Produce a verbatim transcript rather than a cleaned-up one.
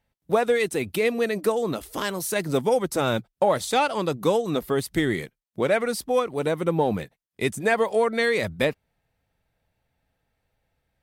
Whether it's a game-winning goal in the final seconds of overtime or a shot on the goal in the first period. Whatever the sport, whatever the moment. It's never ordinary at Bet.